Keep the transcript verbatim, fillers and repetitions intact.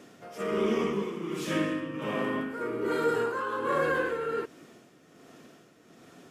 주신다.